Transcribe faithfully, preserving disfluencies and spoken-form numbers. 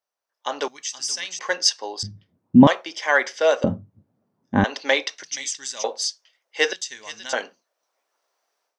under which the under same which principles might be carried further and made to produce results hitherto unknown.